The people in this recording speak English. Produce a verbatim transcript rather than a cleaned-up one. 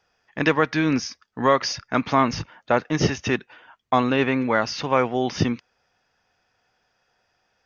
And there were dunes, rocks, and plants that insisted on living where survival seemed